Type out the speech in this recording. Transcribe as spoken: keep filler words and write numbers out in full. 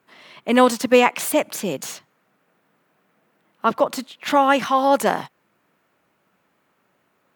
in order to be accepted. I've got to try harder.